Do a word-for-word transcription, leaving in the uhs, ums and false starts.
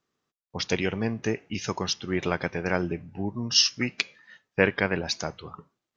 Posteriormente hizo construir la catedral de Brunswick cerca de la estatua.